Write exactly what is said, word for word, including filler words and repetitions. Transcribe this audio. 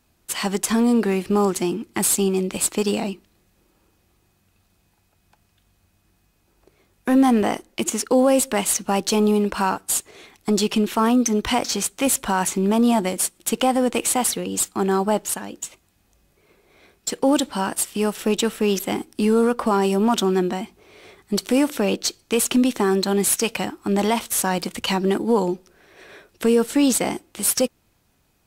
to have a tongue and groove moulding as seen in this video. Remember, it is always best to buy genuine parts, and you can find and purchase this part and many others together with accessories on our website. To order parts for your fridge or freezer, you will require your model number, and for your fridge, this can be found on a sticker on the left side of the cabinet wall. For your freezer, the sticker